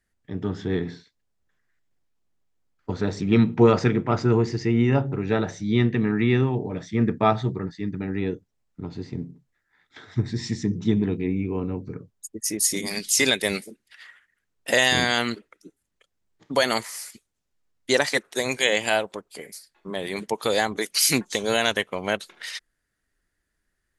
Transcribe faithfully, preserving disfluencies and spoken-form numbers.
Entonces, o sea, si bien puedo hacer que pase dos veces seguidas, pero ya la siguiente me enriedo, o la siguiente paso, pero la siguiente me enriedo. No sé si, no sé si se entiende lo que digo o no, pero Sí, sí, sí, sí lo entiendo. sí. Em, bueno, vieras que tengo que dejar porque me dio un poco de hambre. Tengo ganas de comer.